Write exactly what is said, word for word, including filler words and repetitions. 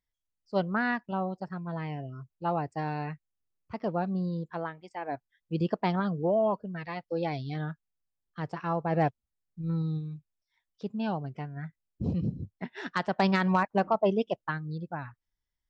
ส่วนมากเราจะทำอะไรอะเหรอเราอาจจะถ้าเกิดว่ามีพลังที่จะแบบอยู่ดีก็แปลงร่างโว้ขึ้นมาได้ตัวใหญ่อย่างเงี้ยเนาะอาจจะเอาไปแบบอืมคิดไม่ออกเหมือนกันนะอาจจะไปงานวัดแล้วก็ไปเรียกเก็บตังค์นี้ดีกว่า